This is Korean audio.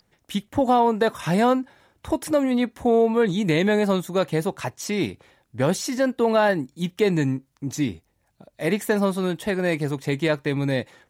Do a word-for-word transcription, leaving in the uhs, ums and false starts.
빅포 가운데 과연 토트넘 유니폼을 이 네 명의 선수가 계속 같이 몇 시즌 동안 입겠는지. 에릭센 선수는 최근에 계속 재계약 때문에